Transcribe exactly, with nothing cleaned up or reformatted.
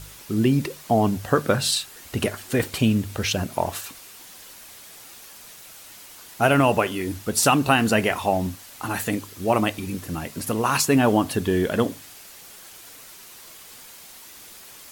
Lead on Purpose to get fifteen percent off. I don't know about you, but sometimes I get home and I think, what am I eating tonight? It's the last thing I want to do. I don't